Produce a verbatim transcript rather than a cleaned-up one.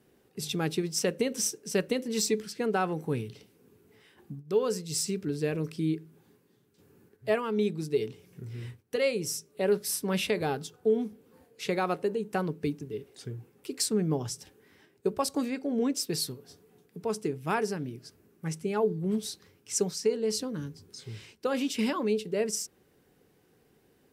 estimativa de setenta, setenta discípulos que andavam com ele. Doze discípulos eram que eram amigos dele. Uhum. Três eram os mais chegados. Um chegava até a deitar no peito dele. Sim. O que, que isso me mostra? Eu posso conviver com muitas pessoas. Eu posso ter vários amigos. Mas tem alguns que são selecionados. Sim. Então, a gente realmente deve